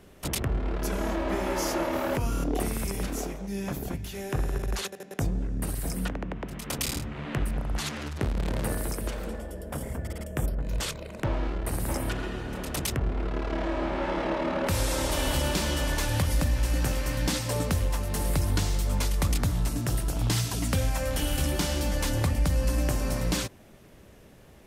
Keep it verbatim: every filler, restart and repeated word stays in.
Don't be so fucking insignificant.